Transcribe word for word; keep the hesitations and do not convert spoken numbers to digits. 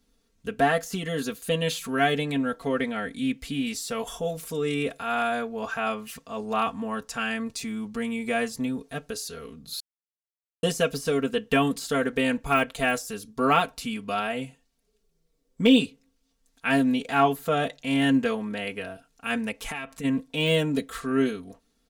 The Backseaters have finished writing and recording our E P, so hopefully I will have a lot more time to bring you guys new episodes. This episode of the Don't Start a Band podcast is brought to you by me. I am the Alpha and Omega. I'm the captain and the crew.